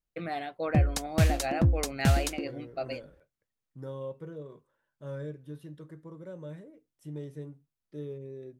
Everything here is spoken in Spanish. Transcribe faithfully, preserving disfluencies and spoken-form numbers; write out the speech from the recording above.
que me van a cobrar un ojo de la cara por una vaina que es un papel. No, no, pero a ver, yo siento que por gramaje, si me dicen eh,